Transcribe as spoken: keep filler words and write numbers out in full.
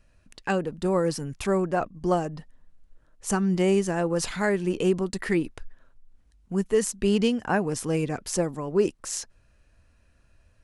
out of doors and throwed up blood. Some days I was hardly able to creep. With this beating I was laid up several weeks.